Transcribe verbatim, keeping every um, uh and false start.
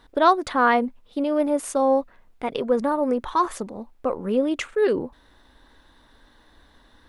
But all the time, he knew in his soul that it was not only possible, but really true.